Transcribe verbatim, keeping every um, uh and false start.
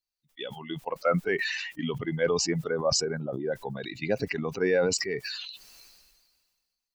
digamos, lo importante y lo primero siempre va a ser en la vida comer. Y fíjate que el otro día ves que